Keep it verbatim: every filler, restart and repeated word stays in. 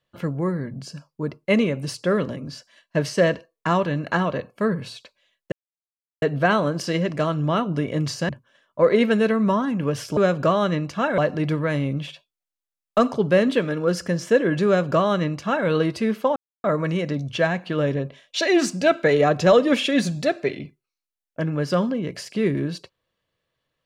for words would any of the Stirlings have said out and out at first that Valancy had gone mildly insane, or even that her mind was to have gone entirely deranged. Uncle Benjamin was considered to have gone entirely too far when he had ejaculated, "She's dippy, I tell you, she's dippy," and was only excused